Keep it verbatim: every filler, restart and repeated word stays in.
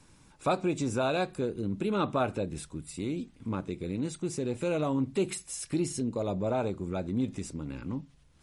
Fac precizarea că în prima parte a discuției, Matei Călinescu se referă la un text scris în colaborare cu Vladimir Tismăneanu,